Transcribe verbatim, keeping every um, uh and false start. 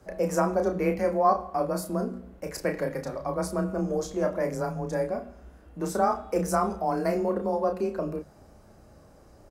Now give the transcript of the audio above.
Exam का जो date है वो आप अगस्त मंथ एक्सपेक्ट करके चलो, अगस्त मंथ में मोस्टली आपका एग्ज़ाम हो जाएगा। दूसरा, एग्ज़ाम ऑनलाइन मोड में होगा कि कंप्यूटर